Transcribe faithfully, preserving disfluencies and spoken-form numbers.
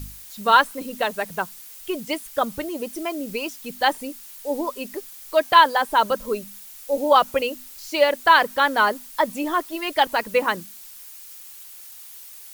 ਵਿਸ਼ਵਾਸ ਨਹੀਂ ਕਰ ਸਕਦਾ ਕੀ ਜਿਸ ਕੰਪਨੀ ਵਿੱਚ ਮੈਂ ਨਿਵੇਸ਼ ਕੀਤਾ ਸੀ ਉਹ ਇੱਕ ਘੁਟਾਲਾ ਸਾਬਤ ਹੋਈ। ਉਹ ਆਪਣੇ ਸ਼ੇਅਰਧਾਰਕਾਂ ਨਾਲ ਅਜਿਹਾ ਕਿਵੇਂ ਕਰ ਸਕਦੇ ਹਨ?